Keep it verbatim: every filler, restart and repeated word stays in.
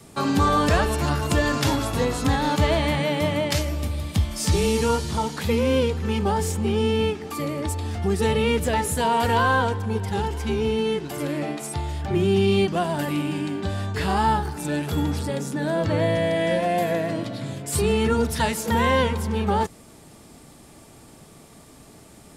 Փոքրիկ մի մասնիկ ձեզ, հույզերից այս արատ մի թրթիլ ձեզ, մի բարի քաղցր հուշ ձեզ նվեր, սիրուց այս մեծ մի մասնիկ